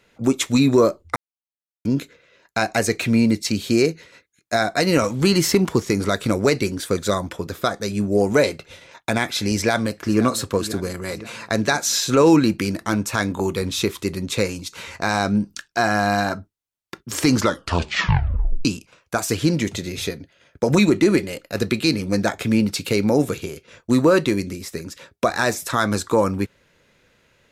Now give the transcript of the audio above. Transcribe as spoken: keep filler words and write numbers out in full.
which we were uh, as a community here. Uh, and, you know, really simple things like, you know, weddings, for example, the fact that you wore red. And actually, Islamically, you're not supposed to wear red. And that's slowly been untangled and shifted and changed. Um, uh, things like touch, eat. That's a Hindu tradition. But we were doing it at the beginning when that community came over here. We were doing these things. But as time has gone, we